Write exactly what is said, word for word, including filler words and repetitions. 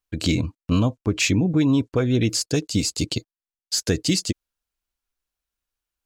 Но почему бы не поверить статистике? Статистика